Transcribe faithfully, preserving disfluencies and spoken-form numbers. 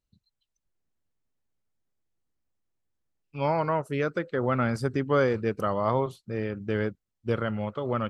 No, no, fíjate que bueno, ese tipo de, de trabajos de, de, de remoto, bueno,